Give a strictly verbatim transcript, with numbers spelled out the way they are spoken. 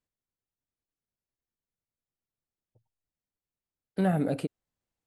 نعم أكيد.